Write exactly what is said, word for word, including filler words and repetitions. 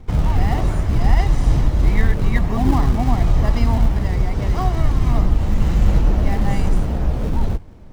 Yes, yes. Do your, do your boom. One more, one more. That baby will over there. Yeah, I get it. Oh, oh, oh. Yeah, nice.